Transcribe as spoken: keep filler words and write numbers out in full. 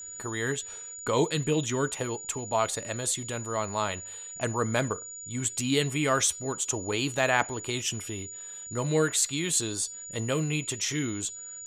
careers, go and build your t- toolbox at M S U Denver Online. And remember, use D N V R Sports to waive that application fee. No more excuses and no need to choose